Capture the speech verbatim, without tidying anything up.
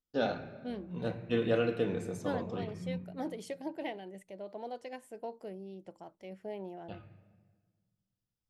じゃあ、うん。やってる、やられてるんですね、そのそうです。まあ、一週間、取り組み。まだ一週間くらいなんですけど、友達がすごくいいとかっていうふうに言われいや、